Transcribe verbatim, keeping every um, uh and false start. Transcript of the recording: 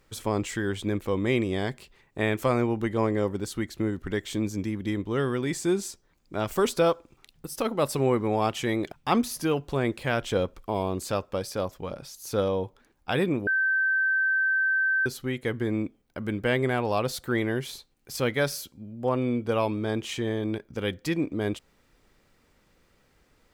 von Trier's Nymphomaniac. And finally, we'll be going over this week's movie predictions and D V D and Blu-ray releases. Uh, first up, let's talk about some of what we've been watching. I'm still playing catch-up on South by Southwest, so I didn't watch this week. I've been I've been banging out a lot of screeners. So I guess one that I'll mention that I didn't mention